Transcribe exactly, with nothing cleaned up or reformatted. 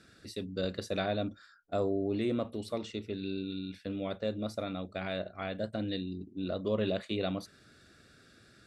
كسب كأس العالم، او ليه ما بتوصلش في ال- في المعتاد مثلا، او كعادة لل- للادوار الاخيرة مثلا.